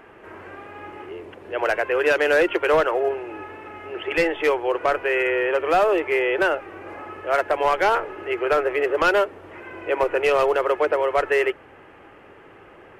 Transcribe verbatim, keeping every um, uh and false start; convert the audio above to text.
Y, digamos, la categoría también lo ha hecho, pero bueno, hubo un, un silencio por parte del otro lado y que nada, ahora estamos acá disfrutando este fin de semana. Hemos tenido alguna propuesta por parte del equipo